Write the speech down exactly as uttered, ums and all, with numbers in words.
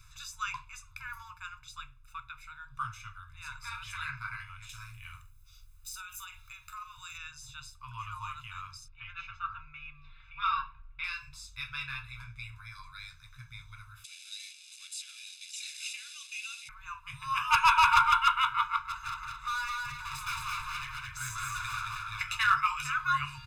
Just like, isn't caramel kind of just like fucked up sugar? Burnt sugar. Yeah. Burnt sugar and butter, usually. Yeah. So it's like, it probably is just a lot of, like, yeah. Even if it's not the main feature. Well, and it may not even be real, right? It could be whatever. Caramel may not be real. The caramel isn't real.